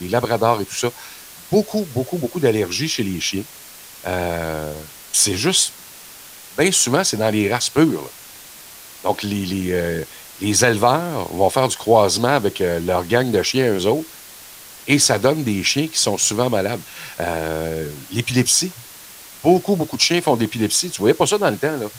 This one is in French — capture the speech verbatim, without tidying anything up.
les labradors et tout ça. Beaucoup, beaucoup, beaucoup d'allergies chez les chiens. Euh, c'est juste, bien souvent, c'est dans les races pures. Là. Donc, les, les, euh, les éleveurs vont faire du croisement avec euh, leur gang de chiens, eux autres, et ça donne des chiens qui sont souvent malades. Euh, l'épilepsie. Beaucoup, beaucoup de chiens font d'épilepsie. Tu ne voyais pas ça dans le temps, là.